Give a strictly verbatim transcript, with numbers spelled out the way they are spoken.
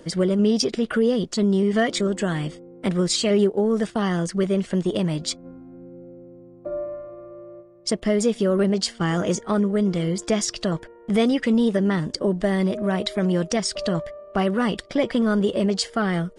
This will immediately create a new virtual drive, and will show you all the files within from the image. Suppose if your image file is on Windows desktop, then you can either mount or burn it right from your desktop, by right-clicking on the image file,